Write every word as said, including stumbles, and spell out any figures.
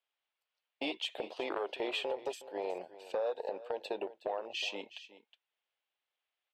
Each complete rotation of the screen fed and printed one sheet.